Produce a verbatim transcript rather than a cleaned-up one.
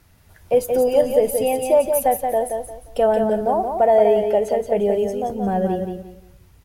Estudios de Ciencia Exactas, que abandonó para dedicarse al periodismo en Madrid.